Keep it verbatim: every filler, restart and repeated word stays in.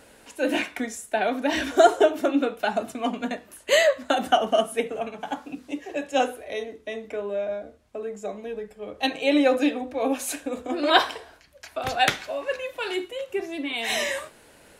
Sitä Gustav, that was up on the belt moment. Maar dat was helemaal niet. Het was en, enkel uh, Alexander de Croo. En Elio de Rupo was zo. Maar, wat hebben die politiekers ineens?